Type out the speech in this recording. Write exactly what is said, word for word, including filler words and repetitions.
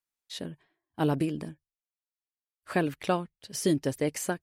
alla bilder. Självklart syntes det exakt